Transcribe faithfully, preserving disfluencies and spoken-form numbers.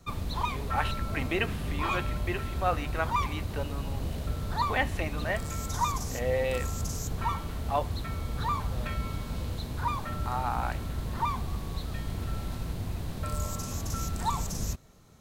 Eu acho que o primeiro filme, o primeiro filme ali, que ela estando no... conhecendo, né? É... Ao... Ai...